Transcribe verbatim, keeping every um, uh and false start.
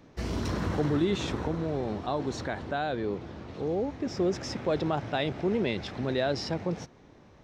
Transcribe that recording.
como lixo, como algo descartável, ou pessoas que se pode matar impunemente, como aliás já aconteceu.